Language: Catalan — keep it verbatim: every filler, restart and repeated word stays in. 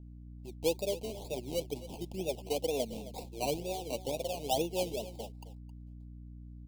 Hipòcrates seguia el principi dels quatre elements: l'aire, la terra, l'aigua i el foc.